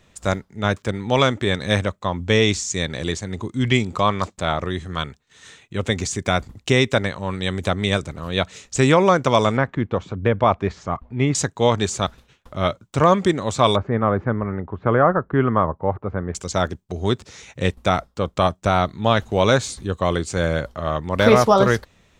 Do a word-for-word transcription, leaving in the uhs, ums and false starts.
näiden molempien ehdokkaan beissien, eli sen niin kuin ydinkannattajaryhmän jotenkin sitä, että keitä ne on ja mitä mieltä ne on. Ja se jollain tavalla näkyy tuossa debatissa niissä kohdissa. Trumpin osalla siinä oli semmoinen, niin kuin, se oli aika kylmäävä kohta se, mistä säkin puhuit, että tota, tämä Mike Wallace, joka oli se uh, moderaattori,